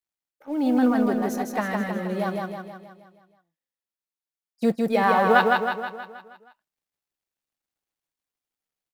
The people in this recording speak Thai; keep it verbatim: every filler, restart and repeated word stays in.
พรุ่งนี้มันวันหยุดราชการกันหรือยังหยุดยาวด้วย